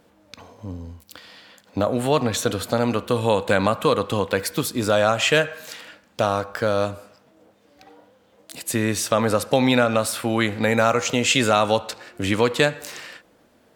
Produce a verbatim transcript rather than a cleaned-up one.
Na úvod, než se dostaneme do toho tématu a do toho textu z Izajáše, tak chci s vámi zazpomínat na svůj nejnáročnější závod v životě.